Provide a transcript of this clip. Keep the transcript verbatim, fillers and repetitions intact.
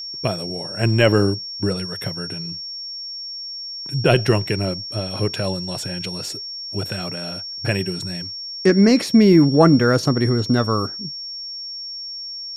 by the war and never really recovered, and died drunk in a, a hotel in Los Angeles without a penny to his name. It makes me wonder, as somebody who has never